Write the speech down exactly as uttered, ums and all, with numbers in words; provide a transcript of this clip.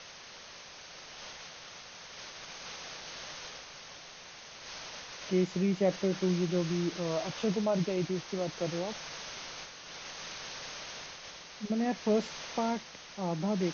Kesari chapter two, ये जो भी अक्षय कुमार की आई थी उसकी बात कर रहे हो आप? मैंने यार फर्स्ट पार्ट आधा देखा